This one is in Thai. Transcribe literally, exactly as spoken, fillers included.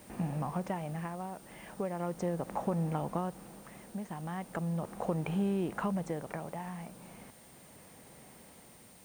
หมอเข้าใจนะคะว่าเวลาเราเจอกับคนเราก็ไม่สามารถกำหนดคนที่เข้ามาเจอกับเราได้